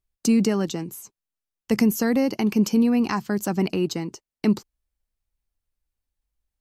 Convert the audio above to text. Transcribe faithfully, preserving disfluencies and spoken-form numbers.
Due diligence. The concerted and continuing efforts of an agent, employee,